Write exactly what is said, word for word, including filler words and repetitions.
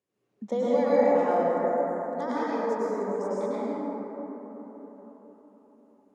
They were, however, not able to enforce an end.